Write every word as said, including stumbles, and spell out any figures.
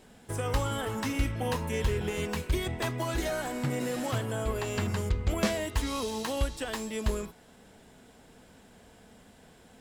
Sawandi pokelele nikipe poliani ne mwana wenu mwechu chandi mwe